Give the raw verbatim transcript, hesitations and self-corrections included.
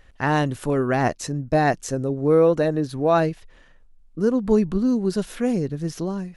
and for rats and bats and the world and his wife, Little Boy Blue was afraid of his life.